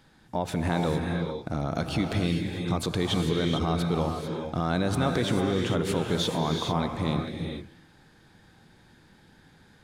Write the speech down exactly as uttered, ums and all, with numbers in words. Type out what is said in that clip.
often handle uh, acute pain consultations within the hospital. Uh, and as an outpatient, we really try to focus on chronic pain.